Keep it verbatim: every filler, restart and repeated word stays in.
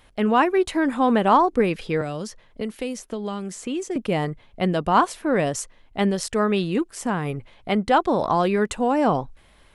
And why return home at all, brave heroes, and face the long seas again, and the Bosphorus, and the stormy Euxine, and double all your toil?